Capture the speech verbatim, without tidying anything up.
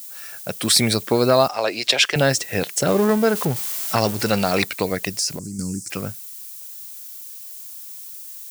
A tu si mi zodpovedala, ale je ťažké nájsť herca v Ružomberku? Alebo teda na Liptove, keď sa bavíme o Liptove?